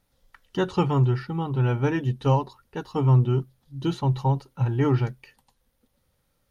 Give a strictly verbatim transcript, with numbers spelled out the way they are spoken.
quatre-vingt-deux chemin de la Vallée du Tordre, quatre-vingt-deux, deux cent trente à Léojac